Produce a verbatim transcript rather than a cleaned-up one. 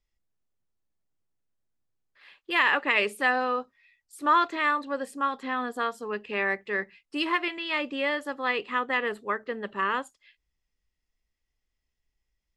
Yeah, okay. So small towns where the small town is also a character. Do you have any ideas of like how that has worked in the past?